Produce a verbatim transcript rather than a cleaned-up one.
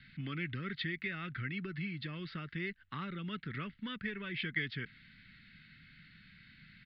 મને ડર છે કે આ ઘણી બધી ઈજાઓ સાથે આ રમત રફમાં ફેરવાઈ શકે છે.